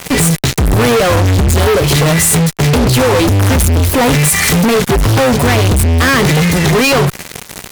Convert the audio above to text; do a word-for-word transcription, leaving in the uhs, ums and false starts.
It's real delicious. Enjoy crispy flakes made with whole grains and real